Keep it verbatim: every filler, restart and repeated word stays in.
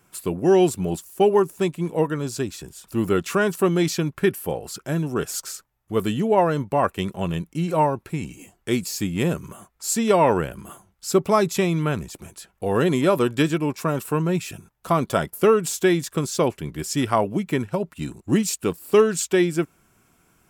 the world's most forward-thinking organizations through their transformation pitfalls and risks. Whether you are embarking on an E R P, H C M, C R M, supply chain management, or any other digital transformation, contact Third Stage Consulting to see how we can help you reach the third stage of